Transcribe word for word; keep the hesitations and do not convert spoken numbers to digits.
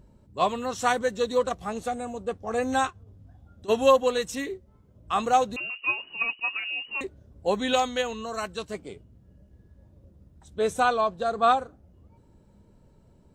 governor সাহেবের যদি ওটা ফাংশনের মধ্যে পড়েন না, তবুও বলেছি আমরাও অবিলম্বে অন্য রাজ্য থেকে স্পেশাল অবজারভার